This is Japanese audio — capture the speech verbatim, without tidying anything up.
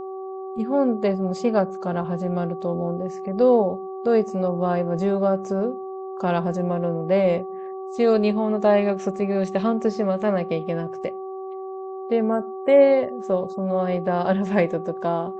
日本ってそのしがつから始まると思うんですけど、ドイツの場合はじゅうがつから始まるので、一応日本の大学卒業して半年待たなきゃいけなくて。で、待って、そう、その間、アルバイトとか、